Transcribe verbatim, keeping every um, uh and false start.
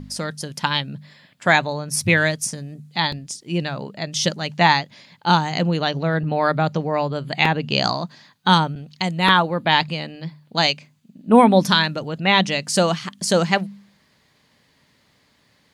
sorts of time travel and spirits and, and you know, and shit like that. Uh, and we, like, learned more about the world of Abigail. Um, and now we're back in, like, normal time, but with magic. So, so have...